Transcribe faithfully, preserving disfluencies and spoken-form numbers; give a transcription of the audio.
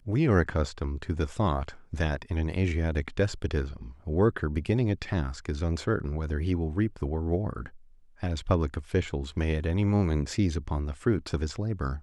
We are accustomed to the thought that in an Asiatic despotism, a worker beginning a task is uncertain whether he will reap the reward, as public officials may at any moment seize upon the fruits of his labor.